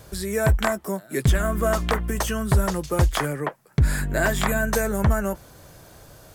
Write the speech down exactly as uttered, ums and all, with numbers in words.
زیاد نکن یه چند وقت پیچون زن و بچه رو نشکن دل و منو